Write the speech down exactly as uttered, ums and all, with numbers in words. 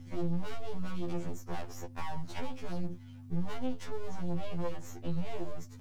and many, many different steps, and taken many tools and levers used